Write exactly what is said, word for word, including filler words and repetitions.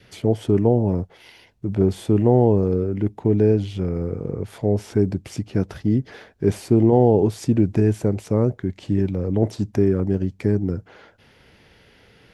selon, euh, ben, selon euh, le collège euh, français de psychiatrie et selon aussi le D S M cinq, qui est la- l'entité américaine